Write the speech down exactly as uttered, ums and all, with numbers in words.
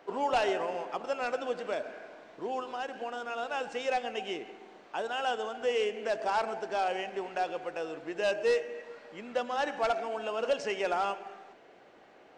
Rule ஆயிரும். அப்படிதான் நடந்து போச்சு. இப்போ ரூல் மாதிரி போனதுனால தானே அது செய்கிறாங்க இன்னைக்கு. அதனால அது வந்து இந்த காரணத்துக்காக வேண்டி உண்டாக்கப்பட்ட ஒரு பிதஅத்து. இந்த மாதிரி பழக்கம் உள்ளவர்கள் செய்யலாம்.